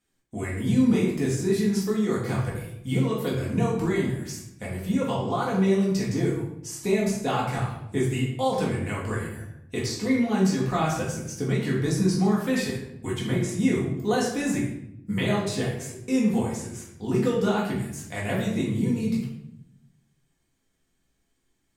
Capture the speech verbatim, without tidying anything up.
When you make decisions for your company, you look for the no-brainers. And if you have a lot of mailing to do, Stamps dot com is the ultimate no-brainer. It streamlines your processes to make your business more efficient, which makes you less busy. Mail checks, invoices, legal documents, and everything you need to